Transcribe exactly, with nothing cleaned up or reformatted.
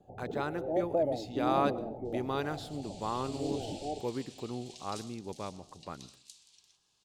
اچانک پیوٚو أمِس یاد بھیمانا سُنٛد وان اوس کووِڈ کنُۄہُ عالمی وبا مۄکھٕ بنٛد۔